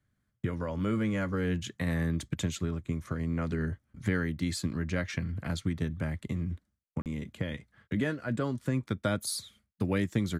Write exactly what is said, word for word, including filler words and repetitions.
the overall moving average and potentially looking for another very decent rejection as we did back in twenty-eight K. Again, I don't think that that's the way things are